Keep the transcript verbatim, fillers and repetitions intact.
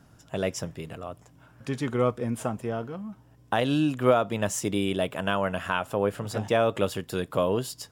I like Saint Pete a lot. Did you grow up in Santiago? I grew up in a city like an hour and a half away from Santiago, okay. closer to the coast.